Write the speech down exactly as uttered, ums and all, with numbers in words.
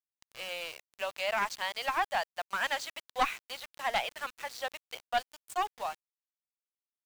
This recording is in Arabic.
إيه بلوجر عشان العدد. طب ما انا جبت وحده جبتها لانها محجبه بتقبل تتصور.